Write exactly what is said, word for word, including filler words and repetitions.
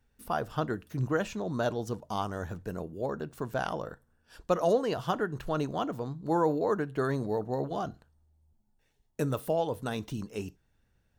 five hundred Congressional Medals of Honor have been awarded for valor, but only one hundred twenty-one of them were awarded during World War One. In the fall of nineteen eighty,